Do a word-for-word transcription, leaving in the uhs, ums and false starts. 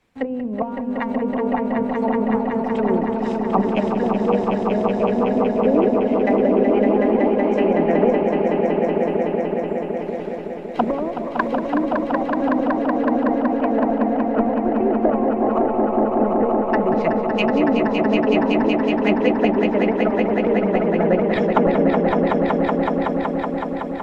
അപ്പൊ